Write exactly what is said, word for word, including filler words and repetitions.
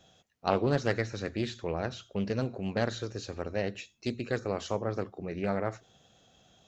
Algunes d'aquestes epístoles contenen converses de xafardeig típiques de les obres del comediògraf